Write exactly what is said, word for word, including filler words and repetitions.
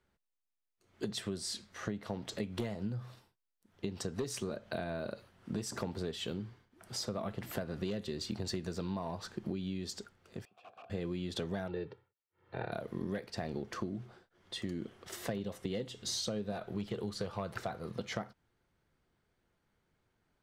which was pre-comped again into this uh, this composition so that I could feather the edges. You can see there's a mask. We used, if you check here, we used a rounded uh, rectangle tool to fade off the edge so that we could also hide the fact that the track